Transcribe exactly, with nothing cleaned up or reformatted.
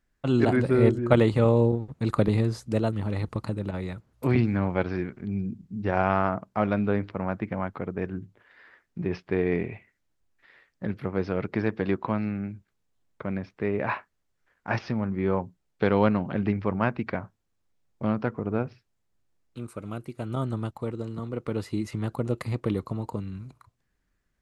Qué La- risa, el sí. colegio, el colegio es de las mejores épocas de la vida. Uy, no, parce, mm, ya hablando de informática me acordé del- de este, el profesor que se peleó con, con este, ah, ah, se me olvidó, pero bueno, el de informática, ¿bueno, te acordás? Informática, no, no me acuerdo el nombre, pero sí, sí me acuerdo que se peleó como con,